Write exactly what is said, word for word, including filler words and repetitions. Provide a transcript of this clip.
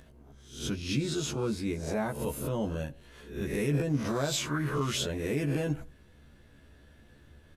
So Jesus was the exact fulfillment that they had been dress rehearsing. They had been